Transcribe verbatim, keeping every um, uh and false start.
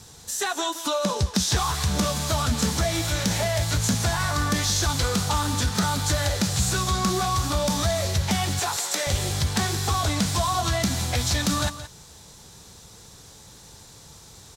Several flow, shock will thunder, raven head, to perish under underground dead. Silver road rolling and dusty, and falling, falling, ancient land.